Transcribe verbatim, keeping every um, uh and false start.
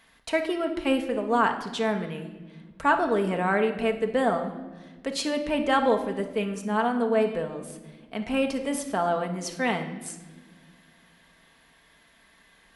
Turkey would pay for the lot to Germany, probably had already paid the bill, but she would pay double for the things not on the waybills, and pay to this fellow and his friends.